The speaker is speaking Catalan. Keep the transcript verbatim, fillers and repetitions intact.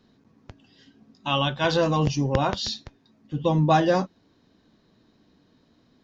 A la casa dels joglars tothom balla